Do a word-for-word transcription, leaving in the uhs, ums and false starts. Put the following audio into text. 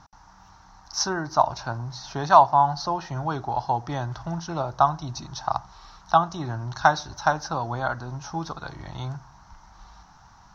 次日早晨，学校方搜寻未果后，便通知了当地警察。当地人开始猜测韦尔登出走的原因。